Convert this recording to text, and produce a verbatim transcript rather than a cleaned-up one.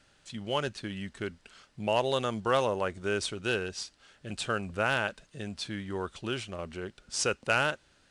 If you wanted to, you could model an umbrella like this or this and turn that into your collision object, set that